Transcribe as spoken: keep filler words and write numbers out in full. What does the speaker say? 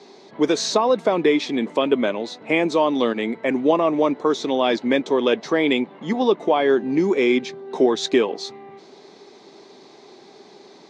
With a solid foundation in fundamentals, hands-on learning, and one-on-one personalized mentor-led training, you will acquire new-age core skills.